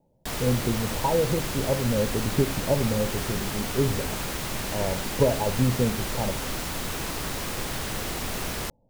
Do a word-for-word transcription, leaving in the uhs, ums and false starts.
in the entire history of America, the history of America to the degree is that. Um, but I do think it's kind of